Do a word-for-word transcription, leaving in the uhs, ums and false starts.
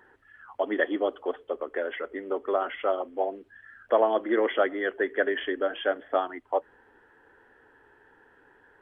amire hivatkoztak a kereslet indoklásában, talán a bírósági értékelésében sem számíthat.